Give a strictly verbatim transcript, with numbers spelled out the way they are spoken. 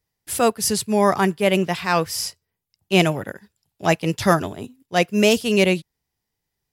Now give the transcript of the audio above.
focuses more on getting the house in order, like internally, like making it a